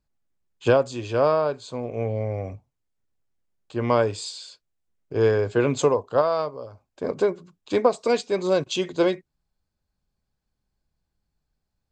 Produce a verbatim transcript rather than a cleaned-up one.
Jades e Jadson, um, que mais? É, Fernando de Sorocaba. Tem, tem, tem bastante, tem dos antigos também.